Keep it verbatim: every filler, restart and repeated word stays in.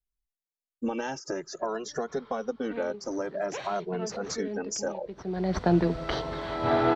Monastics are instructed by the Buddha to live as islands unto themselves.